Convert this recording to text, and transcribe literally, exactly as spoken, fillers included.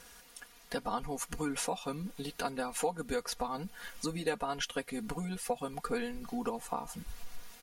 Der Bahnhof Brühl-Vochem liegt an der Vorgebirgsbahn sowie der Bahnstrecke Brühl-Vochem–Köln–Godorf Hafen.